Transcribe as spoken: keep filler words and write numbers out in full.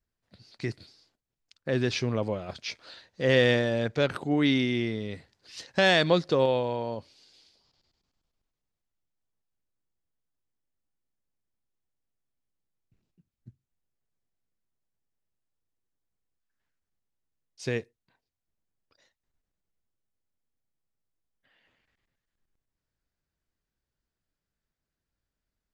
che- ed esce un lavoraccio. Eh, per cui è molto... Sì.